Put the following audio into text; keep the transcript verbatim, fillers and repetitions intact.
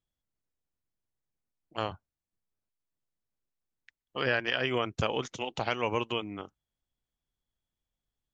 اه يعني ايوه، انت قلت نقطة حلوة برضو ان